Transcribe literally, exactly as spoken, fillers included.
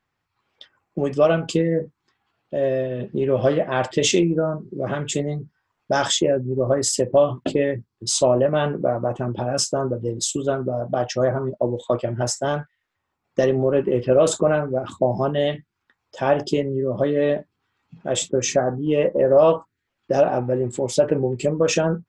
امیدوارم که نیروهای ارتش ایران و همچنین بخشی از نیروهای سپاه که سالمن و وطن پرستن و دلسوزن و بچه های همین آب و خاکم هستن در این مورد اعتراض کنن و خواهان ترک نیروهای هشت شعبی عراق در اولین فرصت ممکن باشن